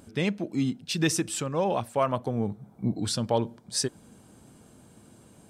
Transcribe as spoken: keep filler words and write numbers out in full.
tempo e te decepcionou a forma como o São Paulo se